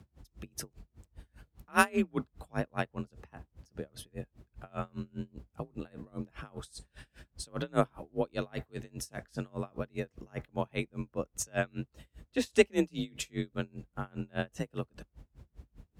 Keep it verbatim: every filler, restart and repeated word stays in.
beetle. I would quite like one as a pet, to be honest with you. Um, I wouldn't let it roam the house. So I don't know how, what you like with insects and all that, whether you like them or hate them. But um, just sticking into YouTube and, and uh, take a look at the